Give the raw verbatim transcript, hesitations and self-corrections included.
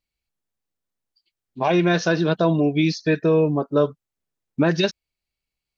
भाई मैं सच बताऊं, मूवीज पे तो मतलब मैं जस्ट